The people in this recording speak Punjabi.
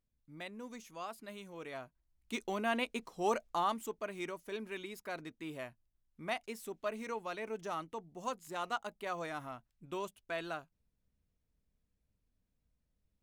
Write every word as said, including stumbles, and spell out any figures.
ਮੈਨੂੰ ਵਿਸ਼ਵਾਸ ਨਹੀਂ ਹੋ ਰਿਹਾ ਕਿ ਉਨ੍ਹਾਂ ਨੇ ਇੱਕ ਹੋਰ ਆਮ ਸੁਪਰਹੀਰੋ ਫ਼ਿਲਮ ਰਿਲੀਜ਼ ਕਰ ਦਿੱਤੀ ਹੈ। ਮੈਂ ਇਸ ਸੁਪਰਹੀਰੋ ਵਾਲੇ ਰੁਝਾਨ ਤੋਂ ਬਹੁਤ ਜ਼ਿਆਦਾ ਅੱਕਿਆ ਹੋਇਆ ਹਾਂ ਦੋਸਤ ਪਹਿਲਾ